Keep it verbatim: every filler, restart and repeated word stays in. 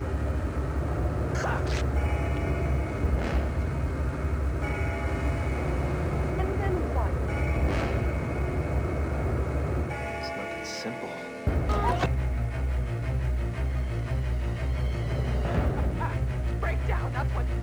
Simple. Break down, that's what